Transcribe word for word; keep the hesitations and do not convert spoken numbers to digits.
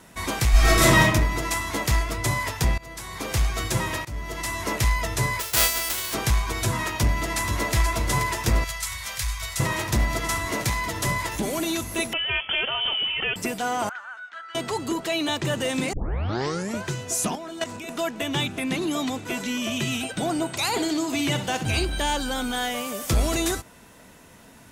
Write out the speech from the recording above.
गुगू कई ना कदे में सौण लगे गुड नाइट नहीं हो मुकदी ओनू कहण नू भी अद्धा घंटा लाना है।